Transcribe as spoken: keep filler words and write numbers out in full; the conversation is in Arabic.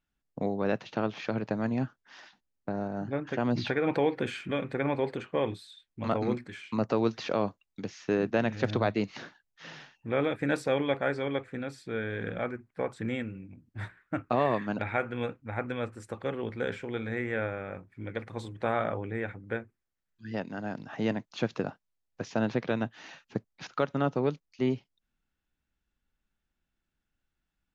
وبدأت أشتغل في شهر تمانية. لا انت فخمس انت ش... كده ما طولتش، لا انت كده ما طولتش خالص، ما ما ما طولتش. ما طولتش، اه بس ده أنا اكتشفته يا بعدين. لا لا، في ناس اقول لك، عايز اقول لك في ناس آه، قعدت تقعد سنين اه ما أنا لحد ما لحد ما تستقر وتلاقي الشغل اللي هي في المجال التخصص بتاعها او اللي هي حباه. هي أنا هي أنا اكتشفت ده. بس أنا الفكرة أنا فك- افتكرت إن أنا طولت ليه.